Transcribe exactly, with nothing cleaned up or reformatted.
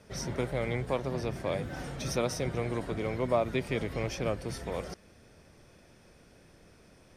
Sì, perché non importa cosa fai, ci sarà sempre un gruppo di Longobardi che riconoscerà il tuo sforzo.